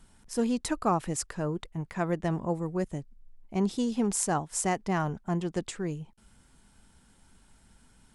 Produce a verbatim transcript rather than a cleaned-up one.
So he took off his coat and covered them over with it, and he himself sat down under the tree.